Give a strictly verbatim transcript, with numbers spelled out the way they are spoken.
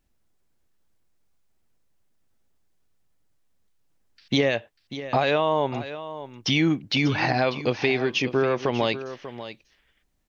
Yeah. Yeah. I um I um do you do you do you have do you a favorite have a superhero favorite from like superhero from like